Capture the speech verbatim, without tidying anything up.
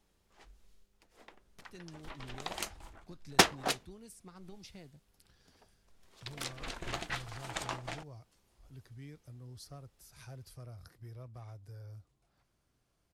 انه الناس كتلة من تونس ما عندهم شهادة. هو الموضوع الكبير انه صارت حالة فراغ كبيرة بعد